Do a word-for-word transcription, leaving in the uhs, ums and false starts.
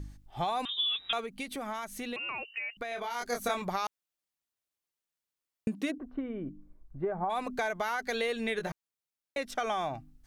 हम अब किछु हासिल पेबाक संभावना चिंतित छी जे हम करबाक लेल निर्धारित छलहुँ।